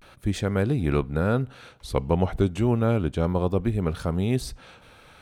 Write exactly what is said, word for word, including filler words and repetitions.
في شمالي لبنان صب محتجون لجام غضبهم الخميس